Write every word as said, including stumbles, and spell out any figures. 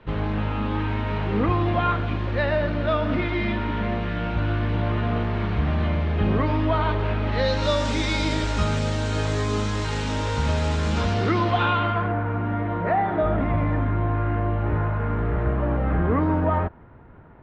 Ruach Elohim, Ruach Elohim, Ruach Elohim, Ruach